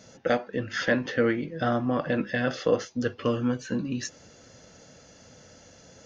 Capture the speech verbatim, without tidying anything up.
Up infantry, armor and Air Force deployments in East.